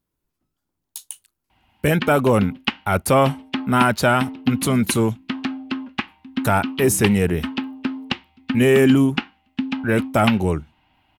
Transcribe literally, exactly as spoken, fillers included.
Pentagon atọ na-acha ntụ ntụ ka esenyere n'elu rectangle.